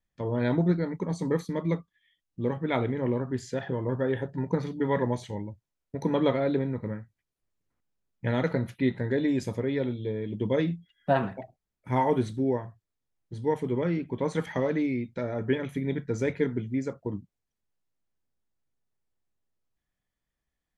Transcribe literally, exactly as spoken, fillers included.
طبعا يعني ممكن ممكن اصلا بنفس المبلغ اللي اروح بيه العلمين، ولا اروح بيه الساحل، ولا اروح بيه اي حته، ممكن اسافر بيه بره مصر والله. ممكن مبلغ اقل منه كمان. يعني عارف كان في كان جاي لي سفريه لل- لدبي. فاهمك. هقعد اسبوع. اسبوع في دبي كنت اصرف حوالي بتاع أربعين ألف جنيه بالتذاكر بالفيزا بكله.